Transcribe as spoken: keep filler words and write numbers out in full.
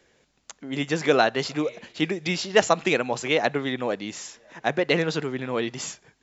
religious girl lah then she do she do she does something at the mosque okay I don't really know what it is I bet Daniel also don't really know what it is